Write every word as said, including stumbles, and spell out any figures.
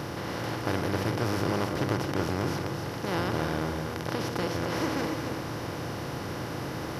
Weil im Endeffekt, dass es immer noch People-Business ist. Ja, richtig.